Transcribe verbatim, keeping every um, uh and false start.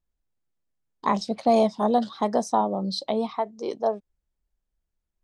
على فكرة هي فعلا حاجة صعبة، مش أي حد يقدر